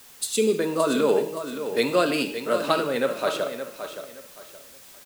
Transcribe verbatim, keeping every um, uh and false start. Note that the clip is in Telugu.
పశ్చిమ బెంగాల్లో బెంగాలీ ప్రధానమైన భాష.